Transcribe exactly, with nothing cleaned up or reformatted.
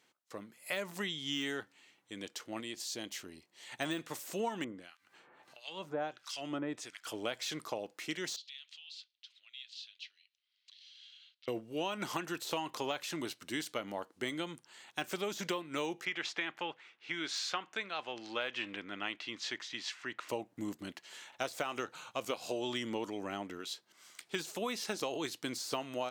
from every year in the twentieth century, and then performing them. All of that culminates in a collection called Peter Stampfl's twentieth Century. The one hundred song collection was produced by Mark Bingham, and for those who don't know Peter Stampfl, he was something of a legend in the nineteen sixties freak folk movement as founder of the Holy Modal Rounders. His voice has always been somewhat